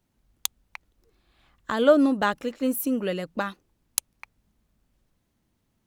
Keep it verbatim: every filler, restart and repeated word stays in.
Alonu ba klikling singgulolekpa.